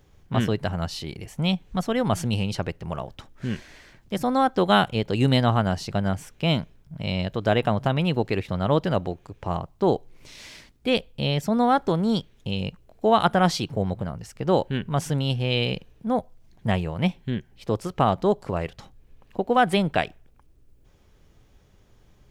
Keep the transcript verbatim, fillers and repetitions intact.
まあ、そういった話ですね、うんまあ、それをまあ純平に喋ってもらおうと、うん、でその後が、えー、と夢の話がナスケン、えー、と誰かのために動ける人になろうというのは僕パートで、えー、その後に、えー、ここは新しい項目なんですけど、うんまあ、純平の内容をね、うん、一つパートを加えると。ここは前回